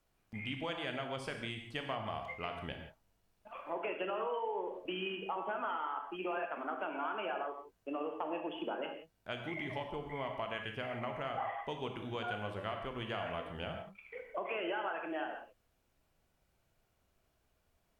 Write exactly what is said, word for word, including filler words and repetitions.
ဒီပွဲတွေကနောက်ဆက်ပြီးကျင်းပမှာလားခင်ဗျဟုတ်ကဲ့ကျွန်တော်တို့ဒီအောင်ဆန်းမှာပြီးတော့တဲ့အခါမှာနောက်ကငါးနေရာလောက်ကျွန်တော်တို့ဆောင်ရွက်ဖို့ရှိပါတယ်အခုဒီဟောပြောပွဲမှာပါတဲ့တခြားနောက်ထပ်ပုံကိုတူကကျွန်တော်စကားပြောလို့ရအောင်လားခင်ဗျဟုတ်ကဲ့ရပါတယ်ခင်ဗျ